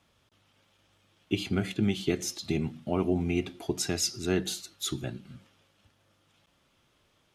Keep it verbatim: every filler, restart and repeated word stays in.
Ich möchte mich jetzt dem Euromed-Prozess selbst zuwenden.